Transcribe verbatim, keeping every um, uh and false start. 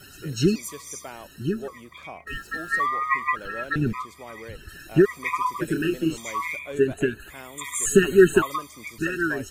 This isn't just about what you cut, it's also what people are earning, which is why we're uh, committed to getting the minimum wage to over eight pounds this year in Parliament and to